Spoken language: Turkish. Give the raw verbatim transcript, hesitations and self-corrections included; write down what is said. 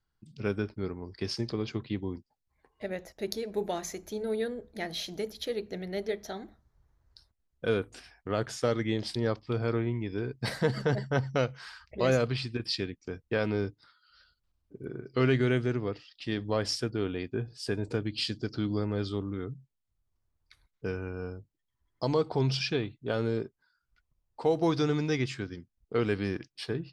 Reddetmiyorum onu. Kesinlikle o da çok iyi bir oyun. Evet, peki bu bahsettiğin oyun yani şiddet içerikli mi nedir tam? Evet. Rockstar Games'in yaptığı her oyun gibi bayağı bir Klasik. şiddet içerikli. Yani e, öyle görevleri var ki Vice'de de öyleydi. Seni tabii ki şiddet uygulamaya zorluyor. Ee, ama konusu şey yani Cowboy döneminde geçiyor diyeyim. Öyle bir şey.